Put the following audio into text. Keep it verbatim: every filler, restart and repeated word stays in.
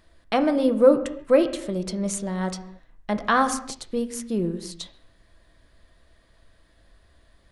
Emily wrote gratefully to Miss Ladd and asked to be excused.